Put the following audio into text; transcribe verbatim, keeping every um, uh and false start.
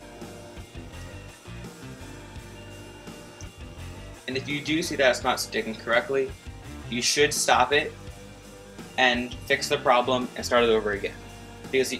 And if you do see that it's not sticking correctly, you should stop it and fix the problem and start it over again. Because